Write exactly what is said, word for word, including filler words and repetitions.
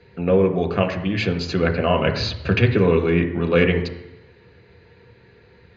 notable contributions to economics, particularly relating to